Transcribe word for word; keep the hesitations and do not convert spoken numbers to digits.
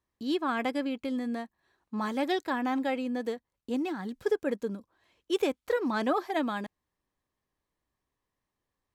ഈ വാടകവീട്ടിൽ നിന്ന് മലകൾ കാണാൻ കഴിയുന്നത് എന്നെ അത്ഭുതപ്പെടുത്തുന്നു. ഇത് എത്ര മനോഹരമാണ്!